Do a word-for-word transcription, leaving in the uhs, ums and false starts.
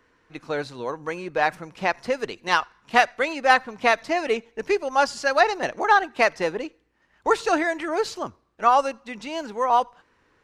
declares the Lord, will bring you back from captivity. Now, cap- bring you back from captivity, the people must have said, wait a minute, we're not in captivity. We're still here in Jerusalem. And all the Judeans, we're all